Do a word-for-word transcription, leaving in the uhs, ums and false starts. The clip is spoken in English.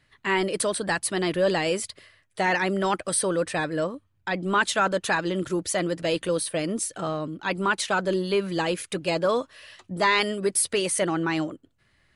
And it's also that's when I realized that I'm not a solo traveler. I'd much rather travel in groups and with very close friends. Um, I'd much rather live life together than with space and on my own.